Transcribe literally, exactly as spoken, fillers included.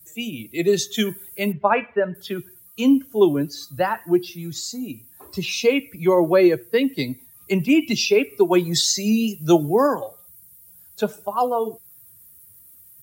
feed. It is to invite them to influence that which you see, to shape your way of thinking, indeed to shape the way you see the world, to follow